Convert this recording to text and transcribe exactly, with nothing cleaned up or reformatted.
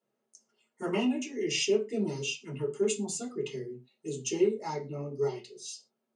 Her manager is Shiv Ganesh and her personal secretary is J. Agnon Grietas.